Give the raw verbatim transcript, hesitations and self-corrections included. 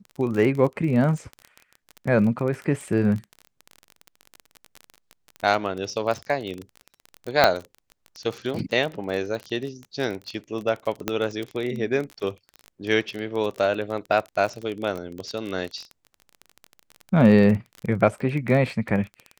pulei igual criança. É, eu nunca vou esquecer, velho. Ah, mano, eu sou vascaíno. Cara, sofri um tempo, mas aquele tchan, título da Copa do Brasil foi redentor. De ver o time voltar a levantar a taça foi, mano, emocionante. Não, é, o Vasco é gigante, né, cara?